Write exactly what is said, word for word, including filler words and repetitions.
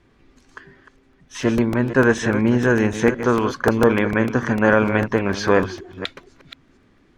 Se alimenta de semillas e insectos, buscando alimento generalmente en el suelo.